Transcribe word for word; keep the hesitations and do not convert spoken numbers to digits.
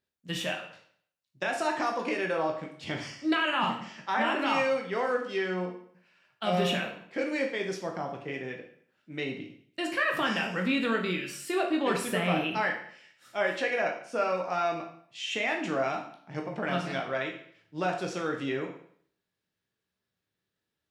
the show. That's not complicated at all, Kim. Not at all. I not review, at all. Your review. Of um, the show. Could we have made this more complicated? Maybe. It's kind of fun, though. Review the reviews. See what people it's are saying. Fun. All right. All right, check it out. So, um, Chandra, I hope I'm pronouncing okay. that right, left us a review.